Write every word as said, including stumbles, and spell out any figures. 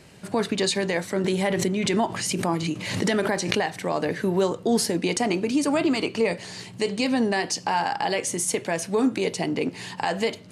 Of course, we just heard there from the head of the New Democracy Party, the Democratic Left, rather, who will also be attending. But he's already made it clear that given that uh, Alexis Tsipras won't be attending, uh, that